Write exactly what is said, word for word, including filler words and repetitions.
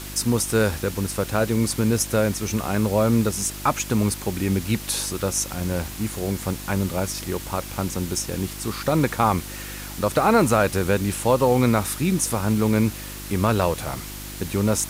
Es musste der Bundesverteidigungsminister inzwischen einräumen, dass es Abstimmungsprobleme gibt, sodass eine Lieferung von einunddreißig Leopard-Panzern bisher nicht zustande kam. Und auf der anderen Seite werden die Forderungen nach Friedensverhandlungen immer lauter. Mit Jonas